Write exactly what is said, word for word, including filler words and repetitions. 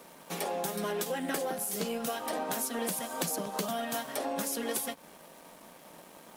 Amalwana waziva, masulese usokola, masulese